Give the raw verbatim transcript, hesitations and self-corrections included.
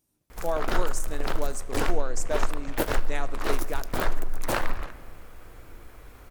far worse than it was before, especially now that they've got